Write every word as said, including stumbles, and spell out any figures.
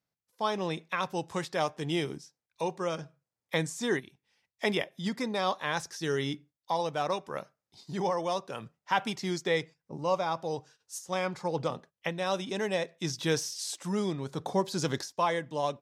Finally, Apple pushed out the news, Oprah and Siri. And yeah, you can now ask Siri all about Oprah. You are welcome. Happy Tuesday. Love Apple. Slam troll dunk. And now the internet is just strewn with the corpses of expired blog